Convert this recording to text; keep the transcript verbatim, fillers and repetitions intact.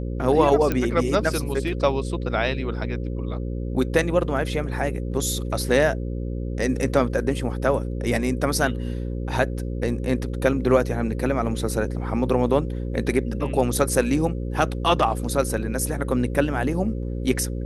هو هي هو نفس بي- الفكره بيعيد بنفس نفس الفكره. الموسيقى والصوت العالي والحاجات دي كلها. والتاني برضه ما عرفش يعمل حاجه. بص اصل هي إن- انت ما بتقدمش محتوى. يعني انت مثلا م- هات إن- انت بتتكلم دلوقتي، احنا بنتكلم على مسلسلات لمحمد رمضان، انت جبت اقوى م- مسلسل ليهم، هات اضعف مسلسل للناس اللي احنا كنا بنتكلم عليهم يكسب.